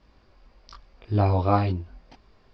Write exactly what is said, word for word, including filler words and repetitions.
Laurein.